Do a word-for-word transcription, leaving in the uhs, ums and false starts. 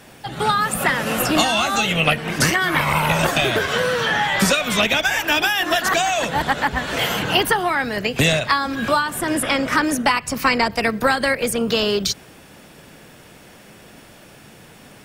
Blossoms, you know? Oh, I thought you were like... No, no. Because I was like, I'm in, I'm in, let's go. It's a horror movie. Yeah. Um, blossoms and comes back to find out that her brother is engaged.